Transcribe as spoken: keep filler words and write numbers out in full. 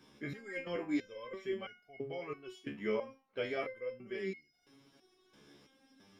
Beth yw un o'r wyddor lle mae pobl yn astudio daeargrynfeydd?